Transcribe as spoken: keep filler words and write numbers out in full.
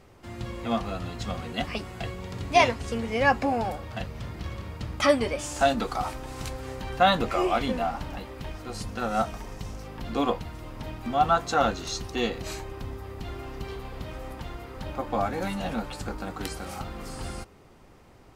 山札の一番上ね。はい、はい、じゃあのシングゼロはボーン、はい、タウンドです。タウンドかタウンドか悪いな。はい、そしたらドロマナチャージして、パパあれがいないのがきつかったな、クリスタが。